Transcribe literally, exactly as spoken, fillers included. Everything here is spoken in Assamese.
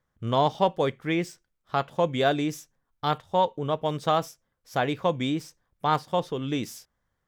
নশ পঁয়ত্ৰিছ, সাতশ বিয়াল্লিছ, আঠশ ঊনপঞ্চাছ, চাৰিশ বিছ, পাঁচশ চল্লিছ